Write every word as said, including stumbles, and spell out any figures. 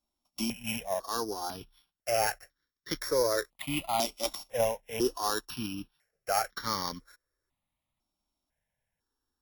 D E R R Y, at pixelart, P I X L A R T dot com.